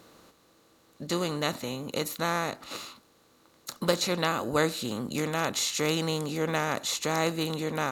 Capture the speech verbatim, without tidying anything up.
doing nothing. It's not, but you're not working. You're not straining. You're not striving. You're not